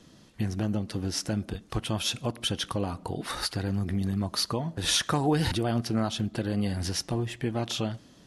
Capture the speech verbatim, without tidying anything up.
Więc będą to występy, począwszy od przedszkolaków z terenu gminy Moksko, szkoły działające na naszym terenie, zespoły śpiewacze,